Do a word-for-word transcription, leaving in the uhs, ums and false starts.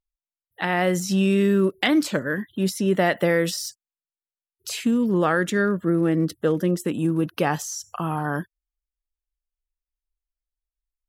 As you enter, you see that there's two larger ruined buildings that you would guess are